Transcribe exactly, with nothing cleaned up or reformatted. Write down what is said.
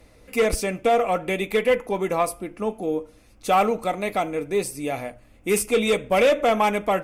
Care centre और dedicated Covid हॉस्पिटलों को चालू करने का निर्देश दिया है। इसके लिए बड़े पैमाने पर